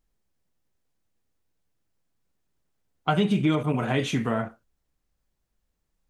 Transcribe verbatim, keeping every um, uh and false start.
I think your girlfriend would hate you, bro.